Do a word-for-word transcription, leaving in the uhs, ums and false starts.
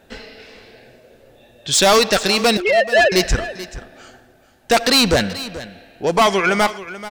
تساوي تقريبا لتر تقريبا. وبعض العلماء